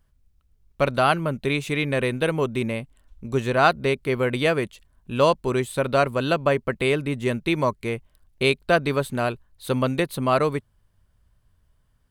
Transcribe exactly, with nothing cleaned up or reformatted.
ਪ੍ਰਧਾਨ ਮੰਤਰੀ ਸ਼੍ਰੀ ਨਰੇਂਦਰ ਮੋਦੀ ਨੇ ਗੁਜਰਾਤ ਦੇ ਕੇਵਡੀਆ ਵਿੱਚ ਲੌਹ ਪੁਰਸ਼ ਸਰਦਾਰ ਵੱਲਭ ਭਾਈ ਪਟੇਲ ਦੀ ਜਯੰਤੀ ਮੌਕੇ ਏਕਤਾ ਦਿਵਸ ਨਾਲ ਸਬੰਧਿਤ ਸਮਾਰੋਹ ਵਿੱਚ